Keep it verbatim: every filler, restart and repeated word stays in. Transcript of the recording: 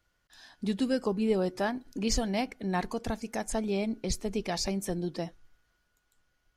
YouTubeko bideoetan, gizonek narkotrafikatzaileen estetika zaintzen dute.